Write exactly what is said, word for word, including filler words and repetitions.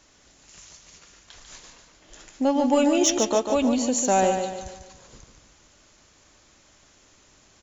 голубой мишка какой не сосает